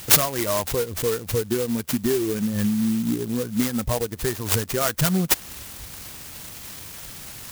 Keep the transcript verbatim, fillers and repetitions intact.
That's all of y'all for, for, for doing what you do and, and you, being the public officials that you are. Tell me what's